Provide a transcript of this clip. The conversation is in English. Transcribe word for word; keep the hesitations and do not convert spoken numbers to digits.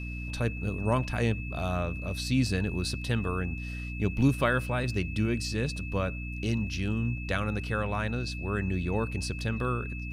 type, wrong type uh, of season. It was September, and you know, blue fireflies, they do exist, but in June down in the Carolinas, we're in New York in September.